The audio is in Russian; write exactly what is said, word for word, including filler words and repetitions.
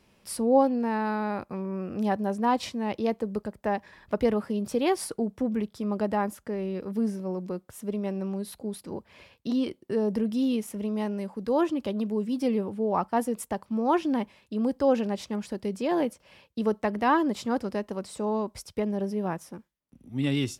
неоднозначно, и это бы как-то, во-первых, и интерес у публики магаданской вызвало бы к современному искусству, и э, другие современные художники, они бы увидели, во, оказывается, так можно, и мы тоже начнем что-то делать, и вот тогда начнет вот это вот все постепенно развиваться. У меня есть